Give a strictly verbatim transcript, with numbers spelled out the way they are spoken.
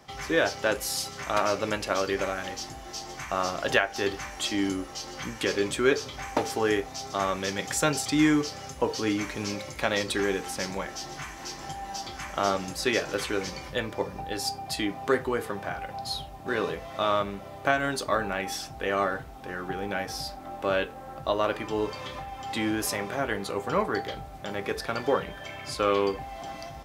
So yeah, that's uh, the mentality that I uh, adapted to get into it. Hopefully um, it makes sense to you. Hopefully you can kind of integrate it the same way. Um, so yeah, that's really important, is to break away from patterns, really. Um, patterns are nice, they are, they are really nice, but a lot of people do the same patterns over and over again, and it gets kind of boring. So